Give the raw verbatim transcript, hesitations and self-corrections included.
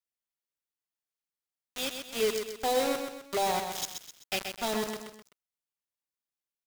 It is whole loss and comes